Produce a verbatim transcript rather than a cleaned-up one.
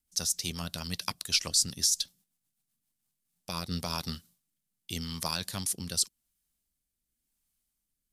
das Thema damit abgeschlossen ist. Baden-Baden. Im Wahlkampf um das